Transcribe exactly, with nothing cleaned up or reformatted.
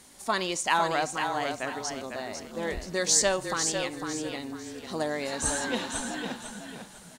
funniest hour funniest of my hour life of every, my single life every single day. They're, they're, they're so they're funny so and funny and hilarious. hilarious.